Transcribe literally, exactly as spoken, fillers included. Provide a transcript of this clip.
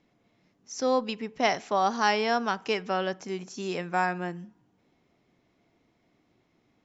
so be prepared for a higher market volatility environment